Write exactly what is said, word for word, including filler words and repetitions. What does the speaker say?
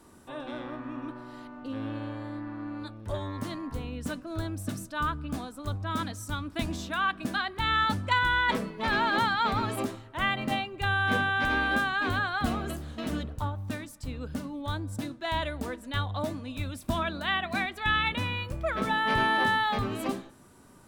In olden days, a glimpse of stocking was looked on as something shocking, but now God knows anything goes. Good authors too, who once knew better words, now only use four-letter words writing prose.